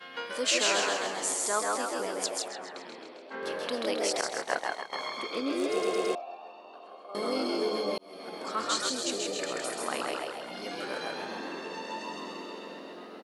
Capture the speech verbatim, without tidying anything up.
The Charlotte and the stealthy glimpse Captain Lake started up. The infinity only consciously choosing towards the light.